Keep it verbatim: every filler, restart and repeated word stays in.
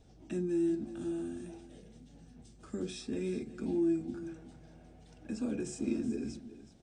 and then I crochet it going, it's hard to see in this,